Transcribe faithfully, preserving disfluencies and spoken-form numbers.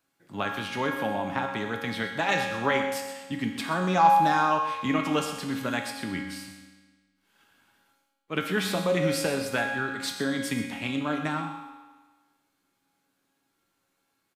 Life is joyful, I'm happy, everything's great. That is great. You can turn me off now. You don't have to listen to me for the next two weeks. But if you're somebody who says that you're experiencing pain right now,